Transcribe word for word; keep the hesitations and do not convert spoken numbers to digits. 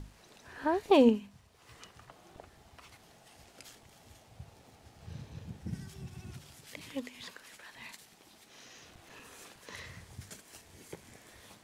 Hi. There, there's Cookie Brother.